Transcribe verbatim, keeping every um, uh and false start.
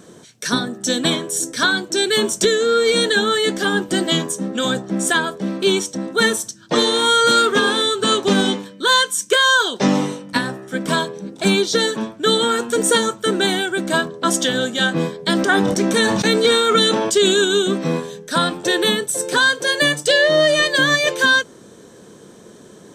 Continents, continents, do you know your continents? North, south, east, west, all around the world. Let's go! Africa, Asia, North and South America, Australia, Antarctica, and Europe too. Continents, continents, do you know your continents?